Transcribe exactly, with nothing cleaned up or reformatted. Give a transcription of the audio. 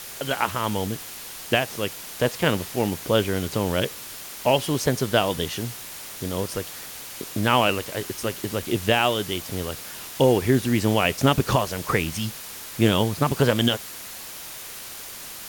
the aha moment. That's like, that's kind of a form of pleasure in its own right. Also a sense of validation. You know, it's like, now I like, it's like, it's like, it validates me like, oh, here's the reason why. It's not because I'm crazy. You know, it's not because I'm a nut.